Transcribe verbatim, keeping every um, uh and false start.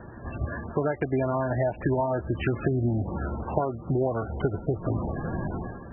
So that could be an hour and a half, two hours that you're feeding hard water to the system.